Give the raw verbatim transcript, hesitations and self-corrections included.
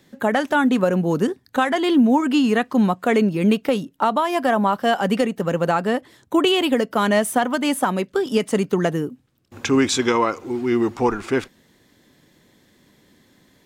கடல் தாண்டி வரும்போது கடலில் மூழ்கி இறக்கும் மக்களின் எண்ணிக்கை அபாயகரமாக அதிகரித்து வருவதாக குடியேறிகளுக்கான சர்வதேச அமைப்பு எச்சரித்துள்ளது. Two weeks ago, we reported fifty